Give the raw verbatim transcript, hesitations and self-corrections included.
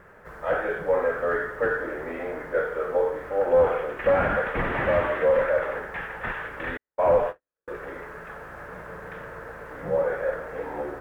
I just wanted very quickly a meeting. We've got the multi-full launch in traffic. We probably ought to have a policy. We want to have him move